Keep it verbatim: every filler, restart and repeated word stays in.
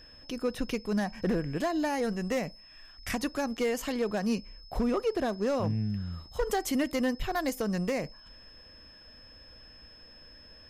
끼고 좋겠구나 룰루랄라였는데 가족과 함께 살려고 하니 고역이더라고요. 음. 혼자 지낼 때는 편안했었는데